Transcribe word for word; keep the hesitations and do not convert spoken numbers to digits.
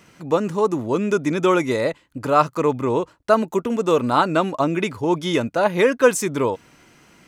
ಬಂದ್ಹೋದ್ ಒಂದ್ ದಿನದೊಳಗೆ ಗ್ರಾಹಕರೊಬ್ರು ತಮ್ ಕುಟುಂಬದೋರ್ನ ನಮ್ ಅಂಗ್ಡಿಗ್ ಹೋಗಿ ಅಂತ ಹೇಳ್ಕಳ್ಸಿದ್ರು.